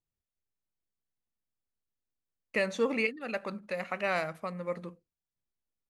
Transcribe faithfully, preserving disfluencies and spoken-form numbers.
كان شغل يعني ولا كنت حاجة فن برضو؟